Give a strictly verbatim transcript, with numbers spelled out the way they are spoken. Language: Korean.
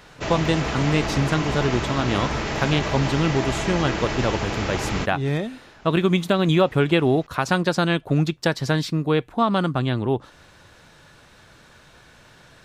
포함된 당내 진상조사를 요청하며 당의 검증을 모두 수용할 것이라고 밝힌 바 있습니다. 예. 아, 그리고 민주당은 이와 별개로 가상자산을 공직자 재산 신고에 포함하는 방향으로